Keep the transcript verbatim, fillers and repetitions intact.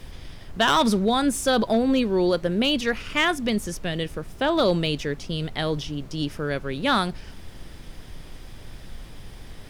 Valve's one sub-only rule at the Major has been suspended for fellow Major team L G D Forever Young,